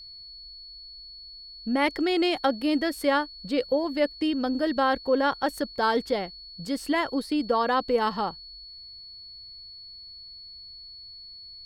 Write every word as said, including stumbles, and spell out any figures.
मैह्‌कमे ने अग्गें दस्सेआ जे ओह् व्यक्ति मंगलबार कोला अस्पताल च ऐ, जिसलै उसी दौरा पेआ हा।